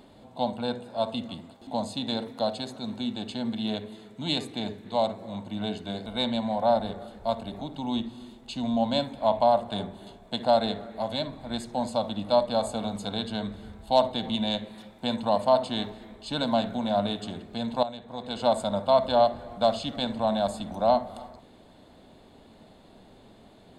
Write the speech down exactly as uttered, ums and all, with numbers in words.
complet atipic. Consider că acest întâi decembrie nu este doar un prilej de rememorare a trecutului, ci un moment aparte pe care avem responsabilitatea să-l înțelegem foarte bine pentru a face cele mai bune alegeri, pentru a ne proteja sănătatea, dar și pentru a ne asigura